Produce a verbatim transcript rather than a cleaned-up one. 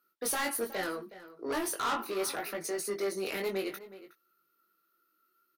Besides the film, less obvious references to Disney animated